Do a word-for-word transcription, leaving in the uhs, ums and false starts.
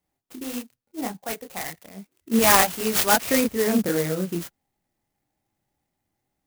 to be, you know, quite the character. Yeah, he's luxury through and through. He's